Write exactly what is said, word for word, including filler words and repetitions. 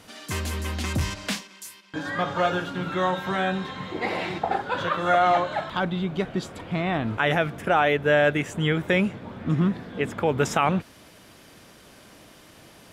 This is my brother's new girlfriend. Check her out. How did you get this tan? I have tried uh, this new thing. Mm-hmm. It's called the sun.